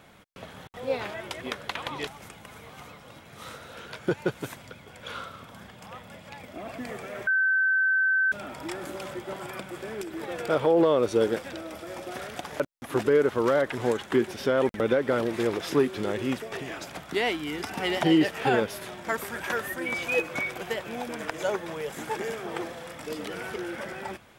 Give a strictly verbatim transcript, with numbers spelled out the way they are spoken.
Yeah. Yeah. You just... Now, hold on a second. For bed if a racking horse gets a saddle, that guy won't be able to sleep tonight. He's pissed. Yeah, he is. Hey, that, He's that, pissed. Her, her, her friendship with that woman is over with.